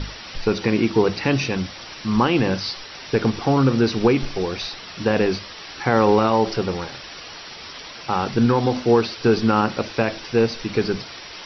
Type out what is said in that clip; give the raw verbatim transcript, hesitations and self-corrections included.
So it's going to equal a tension minus the component of this weight force that is parallel to the ramp. Uh, the normal force does not affect this because it's